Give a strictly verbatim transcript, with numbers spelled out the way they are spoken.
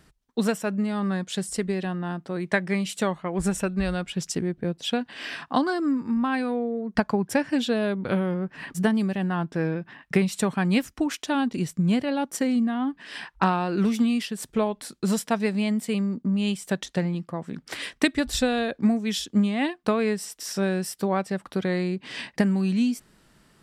uzasadnione przez ciebie, Renato, i ta gęściocha uzasadniona przez ciebie, Piotrze, one mają taką cechę, że e, zdaniem Renaty gęściocha nie wpuszcza, jest nierelacyjna, a luźniejszy splot zostawia więcej miejsca czytelnikowi. Ty, Piotrze, mówisz nie, to jest sytuacja, w której ten mój list